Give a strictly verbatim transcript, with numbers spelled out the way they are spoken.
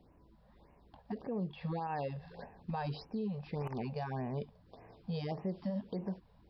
Let's go and drive my steam train I got on it. Yeah, it's a, it's a